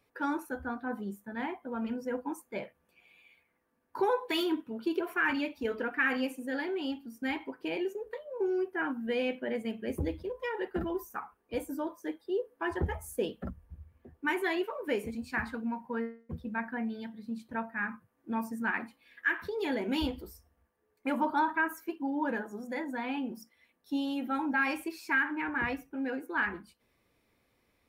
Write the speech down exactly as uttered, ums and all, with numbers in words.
cansa tanto a vista, né? Pelo menos eu considero. Com o tempo, o que, que eu faria aqui? Eu trocaria esses elementos, né? Porque eles não têm muito a ver, por exemplo, esse daqui não tem a ver com evolução. Esses outros aqui pode até ser. Mas aí vamos ver se a gente acha alguma coisa aqui bacaninha para a gente trocar nosso slide. Aqui em elementos, eu vou colocar as figuras, os desenhos, que vão dar esse charme a mais para o meu slide.